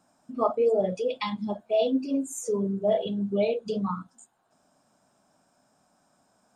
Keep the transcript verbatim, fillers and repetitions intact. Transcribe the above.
popularity, and her paintings soon were in great demand.